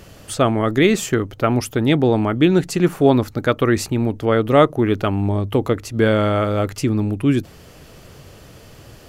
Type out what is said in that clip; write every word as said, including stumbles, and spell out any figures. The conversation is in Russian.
самую агрессию, потому что не было мобильных телефонов, на которые снимут твою драку или там то, как тебя активно мутузит.